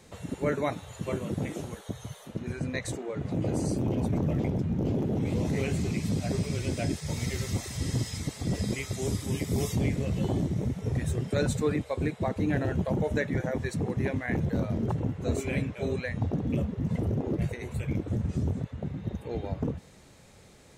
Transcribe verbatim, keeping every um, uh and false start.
World one. World one. Next world. This is next to world one. This must be thirty. twelve stories. I don't know whether that is permitted or not. Only four, only four stories are there. Okay, so twelve story public parking, and on top of that you have this podium and uh, the swimming pool and club. Okay. Oh wow.